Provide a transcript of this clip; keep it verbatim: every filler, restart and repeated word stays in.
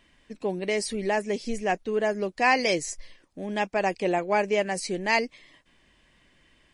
el Congreso y las legislaturas locales, una para que la Guardia Nacional